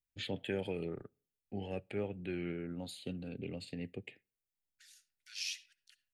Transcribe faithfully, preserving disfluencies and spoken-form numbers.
chanteur euh, ou rappeur de l'ancienne de l'ancienne époque.